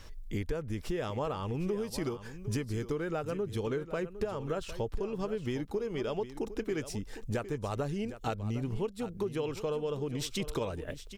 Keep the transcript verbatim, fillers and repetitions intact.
এটা দেখে আমার আনন্দ হয়েছিল যে ভেতরে লাগানো জলের পাইপটা আমরা সফলভাবে বের করে মেরামত করতে পেরেছি, যাতে বাধাহীন আর নির্ভরযোগ্য জল সরবরাহ নিশ্চিত করা যায়।